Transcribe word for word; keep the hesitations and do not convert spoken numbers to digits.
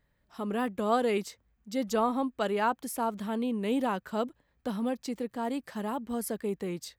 हमरा डर अछि जे जँ हम पर्याप्त सावधानी नहि राखब तऽ हमर चित्रकारी खराब भऽ सकैत अछि।